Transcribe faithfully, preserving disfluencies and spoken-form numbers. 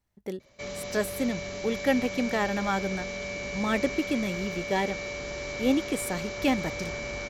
ത്തിൽ സ്ട്രെസ്സിനും ഉത്കണ്ഠയ്ക്കും കാരണമാകുന്ന മടുപ്പിക്കുന്ന ഈ വികാരം എനിക്ക് സഹിക്കാൻ പറ്റില്ല.